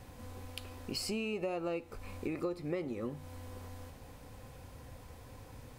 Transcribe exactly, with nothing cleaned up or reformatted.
you see that, like, if you go to menu,